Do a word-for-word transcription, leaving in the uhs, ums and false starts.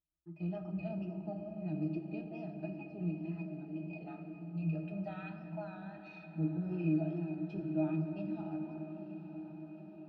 Thế là có nghĩa là mình cũng không làm việc trực tiếp với cả các khách du lịch này, mà mình lại làm như kiểu trung gian qua một người gọi là trưởng đoàn bên họ, đúng không?